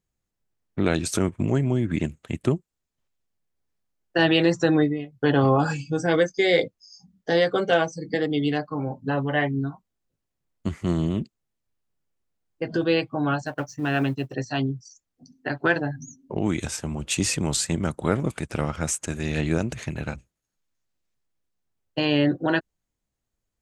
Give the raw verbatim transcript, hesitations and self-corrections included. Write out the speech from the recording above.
Hola, yo estoy muy, muy bien. ¿Y tú? También estoy muy bien, pero, ay, o sea, ves que te había contado acerca de mi vida como laboral, ¿no? Ujú. Que tuve como hace aproximadamente tres años. ¿Te acuerdas? Uy, hace muchísimo, sí, me acuerdo que trabajaste de ayudante general. En una.